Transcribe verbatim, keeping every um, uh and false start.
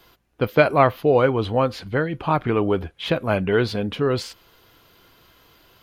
The Fetlar Foy was once very popular with Shetlanders and tourists.